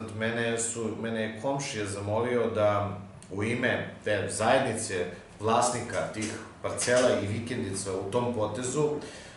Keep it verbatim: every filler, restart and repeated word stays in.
Mene, su, mene je komšija zamolio da u ime te zajednice vlasnika tih parcela i vikendica u tom potezu